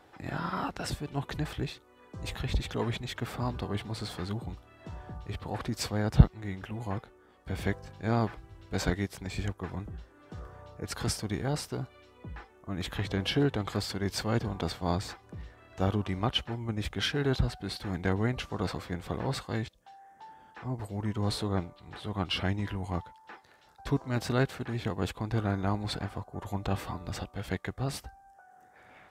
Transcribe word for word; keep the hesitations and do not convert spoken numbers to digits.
Ja, das wird noch knifflig. Ich kriege dich, glaube ich, nicht gefarmt, aber ich muss es versuchen. Ich brauche die zwei Attacken gegen Glurak. Perfekt. Ja, besser geht's nicht. Ich habe gewonnen. Jetzt kriegst du die erste. Und ich krieg dein Schild, dann kriegst du die zweite und das war's. Da du die Matschbombe nicht geschildert hast, bist du in der Range, wo das auf jeden Fall ausreicht. Oh, Brody, du hast sogar, sogar einen Shiny Glurak. Tut mir jetzt leid für dich, aber ich konnte deinen Lamus einfach gut runterfahren. Das hat perfekt gepasst.